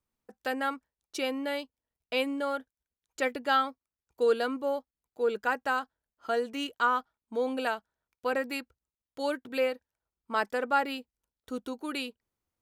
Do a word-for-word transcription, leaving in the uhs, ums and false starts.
पत्तनम, Chennai, Ennore, Chittagong, Colombo, Kolkata, हल्दिआ, Mongla, Paradip, port Blair, Matarbari, Thoothukudi